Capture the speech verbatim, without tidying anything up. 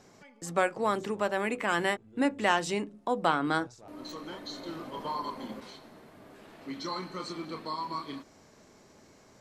Zbarkuan trupat amerikane me plazhin Obama. So next to Obama Beach, we join President Obama in